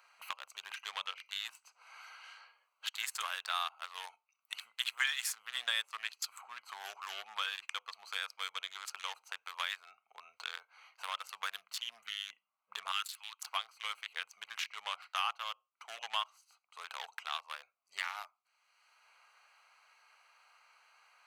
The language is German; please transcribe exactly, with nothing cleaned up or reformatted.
einfach als Mittelstürmer da stehst, stehst du halt da. Also ich, ich, will, ich will ihn da jetzt noch nicht zu früh zu hoch loben, weil ich glaube, das muss er erstmal über eine gewisse Laufzeit beweisen. Und äh, ich sag mal, dass du bei einem Team wie dem H S V zwangsläufig als Mittelstürmer Starter Tore machst, sollte auch klar sein. Ja.